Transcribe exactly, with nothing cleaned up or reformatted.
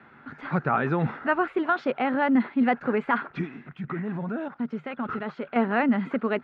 Oh, t'as raison. Va voir Sylvain chez Aaron, il va te trouver ça. Tu, tu connais le vendeur? Ah, tu sais, quand tu vas chez Aaron, c'est pour être